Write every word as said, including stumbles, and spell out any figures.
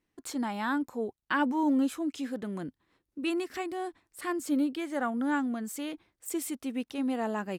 फावथिनाया आंखौ आबुङै समखिहोदोंमोन, बेनिखायनो सानसेनि गेजेरावनो आं मोनसे सीसीटीवी केमेरा लागायदोंमोन।